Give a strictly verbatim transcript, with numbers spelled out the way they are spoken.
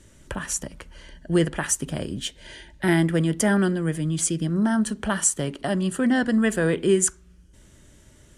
plastic. We're the plastic age. And when you're down on the river and you see the amount of plastic, I mean, for an urban river, it is